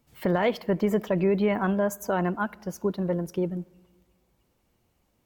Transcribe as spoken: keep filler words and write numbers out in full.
Vielleicht wird diese Tragödie Anlass zu einem Akt des guten Willens geben.